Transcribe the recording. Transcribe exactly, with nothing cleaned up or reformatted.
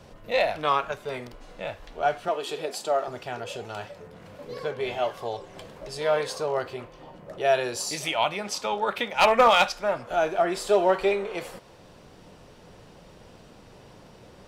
yeah. not a thing. Yeah. I probably should hit start on the counter, shouldn't I? It could be helpful. Is the audio still working? Yeah, it is. Is the audience still working? I don't know. Ask them. Uh, are you still working? If